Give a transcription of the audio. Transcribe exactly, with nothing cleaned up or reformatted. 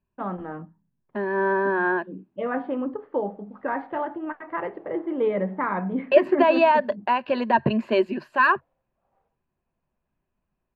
Ana. Ah, Eu achei muito fofo, porque eu acho que ela tem uma cara de brasileira, sabe? esse daí é, é aquele da Princesa e o Sapo?